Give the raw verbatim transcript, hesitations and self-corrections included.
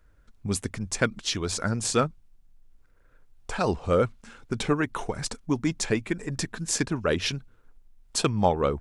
was the contemptuous answer. "Tell her that her request will be taken into consideration tomorrow."